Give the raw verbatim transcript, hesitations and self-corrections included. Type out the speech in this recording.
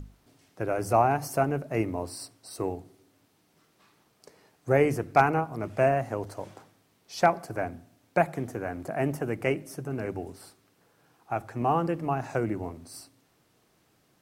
that Isaiah son of Amos saw. Raise a banner on a bare hilltop. Shout to them, beckon to them to enter the gates of the nobles. I have commanded my holy ones.